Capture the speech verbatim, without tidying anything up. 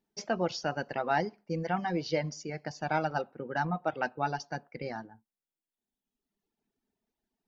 Aquesta borsa de treball tindrà una vigència que serà la del programa per la qual ha estat creada.